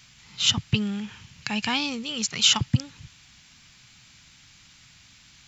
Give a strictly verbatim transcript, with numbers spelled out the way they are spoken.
shopping gai gai I think it's like shopping